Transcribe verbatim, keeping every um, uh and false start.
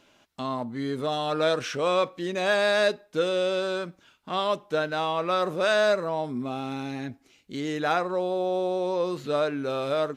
en buvant leur chopinette, en tenant leur verre en main, ils arrosent leur